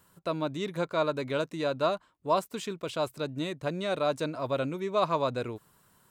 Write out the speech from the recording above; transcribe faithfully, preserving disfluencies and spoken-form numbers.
ತಮ್ಮ ದೀರ್ಘಕಾಲದ ಗೆಳತಿಯಾದ ವಾಸ್ತುಶಿಲ್ಪಶಾಸ್ತ್ರಜ್ಞೆ ಧನ್ಯಾ ರಾಜನ್ ಅವರನ್ನು ವಿವಾಹವಾದರು.